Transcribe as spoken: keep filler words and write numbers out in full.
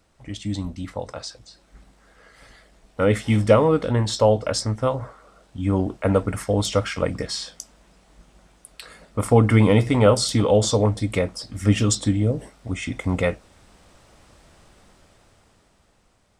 just using default assets. Now if you've downloaded and installed SNFL, you'll end up with a folder structure like this. Before doing anything else, you'll also want to get Visual Studio, which you can get